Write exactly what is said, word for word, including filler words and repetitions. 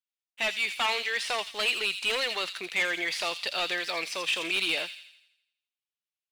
Have you found yourself lately dealing with comparing yourself to others on social media?